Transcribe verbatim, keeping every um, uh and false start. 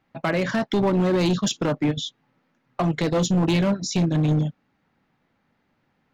La pareja tuvo nueve hijos propios, aunque dos murieron siendo niños.